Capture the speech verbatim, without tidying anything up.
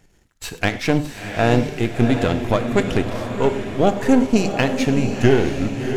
to action, and it can be done quite quickly. But what can he actually do